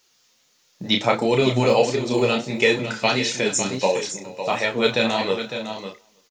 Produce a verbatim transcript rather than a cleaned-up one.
Die Pagode wurde auf dem sogenannten Gelben Kranichfelsen gebaut, daher rührt der Name.